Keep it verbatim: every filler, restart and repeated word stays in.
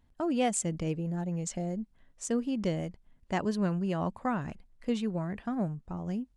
"Oh, yes," said Davy, nodding his head. "So he did. That was when we all cried, 'cause you weren't home, Polly."